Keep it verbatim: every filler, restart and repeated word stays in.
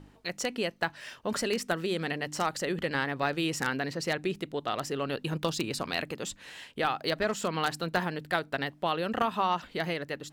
Et sekin, että onko se listan viimeinen, että saako se yhden äänen vai viisi ääntä, niin se siellä Pihtiputaalla silloin on ihan tosi iso merkitys. Ja, ja perussuomalaiset on tähän nyt käyttäneet paljon rahaa, ja heillä tietysti